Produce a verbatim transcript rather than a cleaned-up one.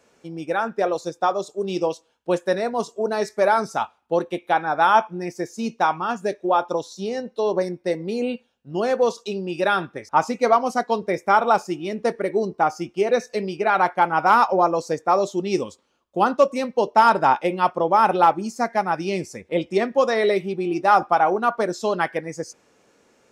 inmigrante a los Estados Unidos, pues tenemos una esperanza, porque Canadá necesita más de cuatrocientos veinte mil nuevos inmigrantes. Así que vamos a contestar la siguiente pregunta: si quieres emigrar a Canadá o a los Estados Unidos, ¿cuánto tiempo tarda en aprobar la visa canadiense? El tiempo de elegibilidad para una persona que necesita